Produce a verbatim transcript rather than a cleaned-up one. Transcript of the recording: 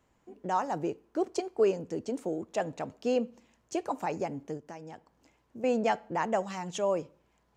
đó là việc cướp chính quyền từ chính phủ Trần Trọng Kim, chứ không phải giành từ tay Nhật. Vì Nhật đã đầu hàng rồi.